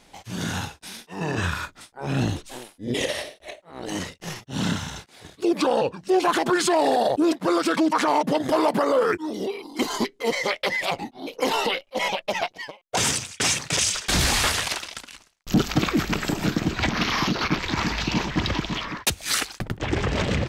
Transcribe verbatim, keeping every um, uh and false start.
Fuga! Fuga, capiso! Un pelle che cuta capo, un pelle pelle!